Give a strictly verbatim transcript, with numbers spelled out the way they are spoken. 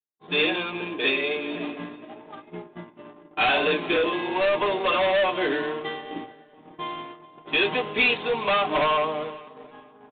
Someday I let go of a lover, took a piece of my heart,